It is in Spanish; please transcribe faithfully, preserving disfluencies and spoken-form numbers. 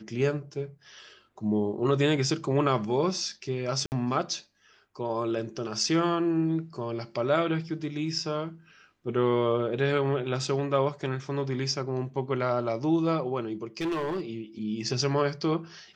cliente. Como uno tiene que ser como una voz que hace un match con la entonación, con las palabras que utiliza, pero eres la segunda voz que en el fondo utiliza como un poco la, la duda, o bueno, ¿y por qué no? Y, y si hacemos esto,